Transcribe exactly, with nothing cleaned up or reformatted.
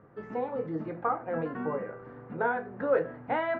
Sandwiches your partner made for you. Not good. And